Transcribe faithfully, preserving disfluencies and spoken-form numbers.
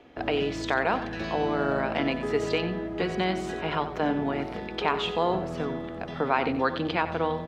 A startup or an existing business, I help them with cash flow, so providing working capital.